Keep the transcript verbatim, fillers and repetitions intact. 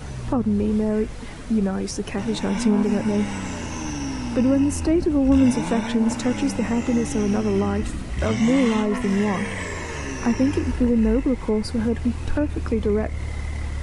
Pardon me, Mary. You know I used to catty chance you wondering at me. But when the state of a woman's affections touches the happiness of another life, of more lives than one, I think it would be the nobler course for her to be perfectly direct